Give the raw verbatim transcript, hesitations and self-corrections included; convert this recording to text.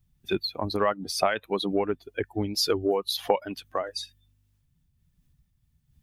on the rugby side was awarded a Queen's Awards for Enterprise.